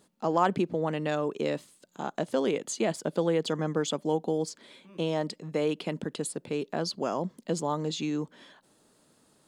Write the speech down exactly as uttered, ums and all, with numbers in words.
a lot of people want to know if uh, affiliates, yes, affiliates are members of locals, and they can participate as well, as long as you